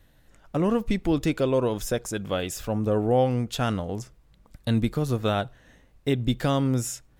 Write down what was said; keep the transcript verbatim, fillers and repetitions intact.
A lot of people take a lot of sex advice from the wrong channels, and because of that, it becomes